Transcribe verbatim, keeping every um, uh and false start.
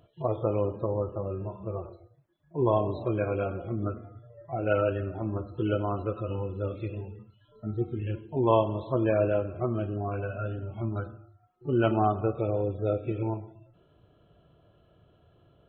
وأسأل التوبة والمغفرة. اللهم صل على محمد وعلى آل محمد كلما ذكره الذاكرون عن ذكرهم. اللهم صل على محمد وعلى آل محمد كلما ذكره الذاكرون